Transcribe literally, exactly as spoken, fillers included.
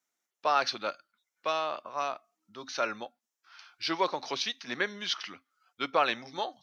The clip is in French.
Paradoxalement, je vois qu'en CrossFit, les mêmes muscles, de par les mouvements,